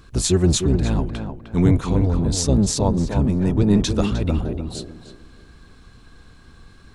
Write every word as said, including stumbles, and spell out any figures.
The servants went out, and when Connell and his sons saw them coming, they went into the hiding holes.